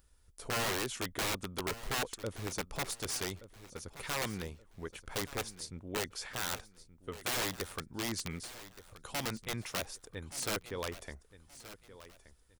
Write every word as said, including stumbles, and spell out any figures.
Tories regarded the report of his apostasy as a calumny which Papists and Whigs had, for very different reasons, a common interest in circulating.